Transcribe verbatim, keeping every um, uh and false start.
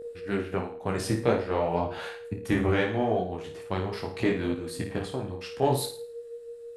Je je le reconnaissais pas, genre, c'était vraiment j'étais vraiment choqué de de ces personnes, donc je pense